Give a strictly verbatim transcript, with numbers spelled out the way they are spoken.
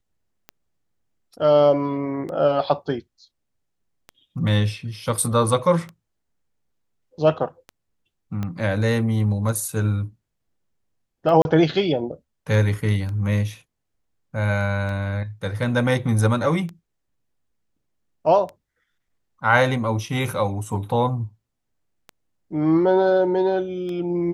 أم... أه حطيت. ماشي. الشخص ده ذكر؟ ذكر. مم. إعلامي، ممثل؟ لا هو تاريخيا بقى. تاريخيا، ماشي. آه... تاريخيا ده ميت من زمان قوي؟ اه. عالم أو شيخ أو سلطان؟ من من